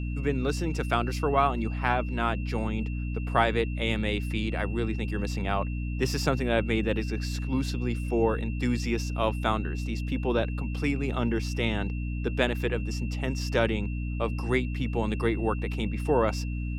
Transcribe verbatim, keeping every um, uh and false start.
you've been listening to Founders for a while and you have not joined the private A M A feed, I really think you're missing out. This is something that I've made that is exclusively for enthusiasts of founders, these people that completely understand the benefit of this intense studying of great people and the great work that came before us.